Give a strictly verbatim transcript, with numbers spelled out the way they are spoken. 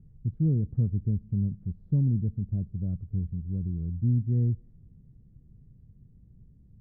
It's really a perfect instrument for so many different types of applications, whether you're a D J,